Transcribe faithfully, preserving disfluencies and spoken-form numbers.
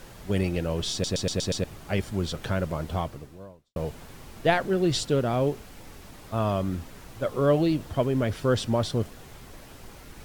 winning in oh six. I F was kind of on top of the world. So that really stood out. Um, the early, probably my first muscle